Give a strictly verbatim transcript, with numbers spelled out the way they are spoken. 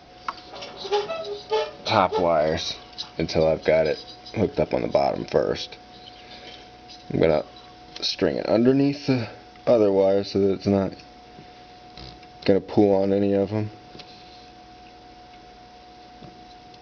top wires until I've got it hooked up on the bottom first. I'm going to string it underneath the other wires so that it's not going to pull on any of them.